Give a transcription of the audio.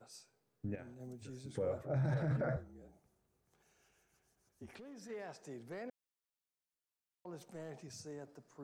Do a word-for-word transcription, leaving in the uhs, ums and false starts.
Yes. Yeah. In the name of Jesus Christ. Ecclesiastes, vanity, all this vanity saith the priest.